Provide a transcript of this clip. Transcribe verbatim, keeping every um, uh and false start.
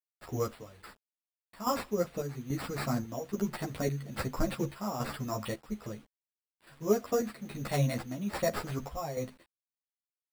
workflows. Task workflows are used to assign multiple templated and sequential tasks to an object quickly. Workflows can contain as many steps as required